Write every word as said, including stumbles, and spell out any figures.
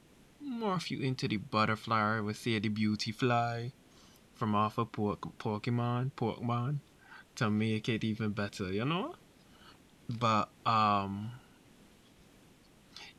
More if you into the butterfly, we say the beauty fly from off of pork, Pokemon, Pokemon, to make it even better, you know? But, um,